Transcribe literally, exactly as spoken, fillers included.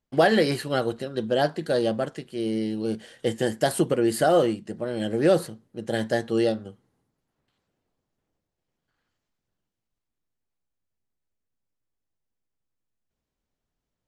Igual es una cuestión de práctica y aparte que güey, está, estás supervisado y te pone nervioso mientras estás estudiando.